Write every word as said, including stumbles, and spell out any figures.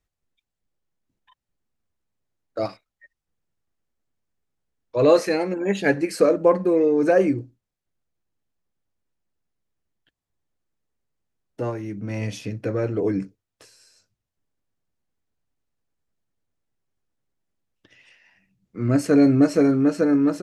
صح. خلاص يا عم ماشي، هديك سؤال برضو زيه. طيب ماشي، انت بقى اللي قلت. مثلا مثلا مثلا مثلا